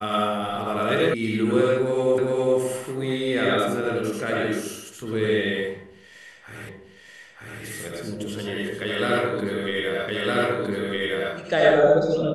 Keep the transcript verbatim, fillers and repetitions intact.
a Varadero y luego fui a la zona de los Cayos. Estuve... Ay, ay, fue hace muchos años. Cayo Largo, creo que era. Cayo Largo, creo que era. Cayo Largo es una